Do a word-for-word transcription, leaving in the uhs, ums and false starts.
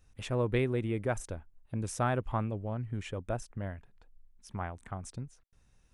I shall obey Lady Augusta, and decide upon the one who shall best merit it, smiled Constance.